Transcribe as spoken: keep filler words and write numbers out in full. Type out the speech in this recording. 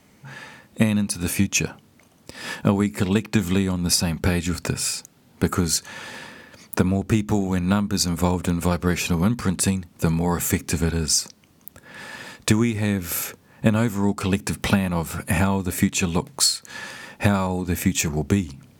and into the future. Are we collectively on the same page with this? Because the more people and numbers involved in vibrational imprinting, the more effective it is. Do we have an overall collective plan of how the future looks, how the future will be?